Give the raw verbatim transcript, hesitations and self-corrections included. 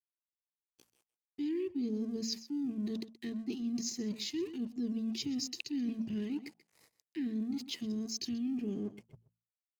Fairville was founded at the intersection of the Winchester Turnpike and Charlestown Road.